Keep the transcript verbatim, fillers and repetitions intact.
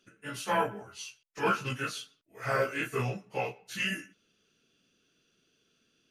in Star Wars. George Lucas had a film called T